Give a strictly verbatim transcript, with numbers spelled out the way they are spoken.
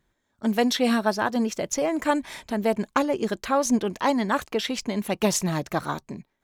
Und wenn Scheherazade nicht erzählen kann, dann werden alle ihre tausend und eine Nachtgeschichten in Vergessenheit geraten.